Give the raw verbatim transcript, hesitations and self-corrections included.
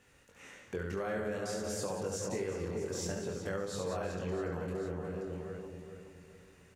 Their dryer vents assault us daily with the scent of aerosolized urine.